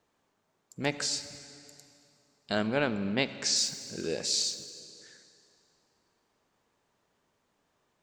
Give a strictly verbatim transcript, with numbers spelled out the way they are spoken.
Mix. And I'm going to mix this.